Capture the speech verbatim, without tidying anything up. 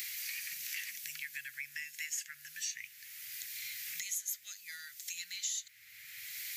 Then you're going to remove this from the machine. This is what your finished